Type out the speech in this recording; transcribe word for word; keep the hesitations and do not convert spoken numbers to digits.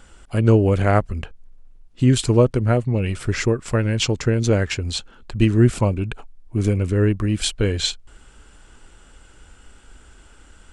I know what happened. He used to let them have money for short financial transactions to be refunded within a very brief space.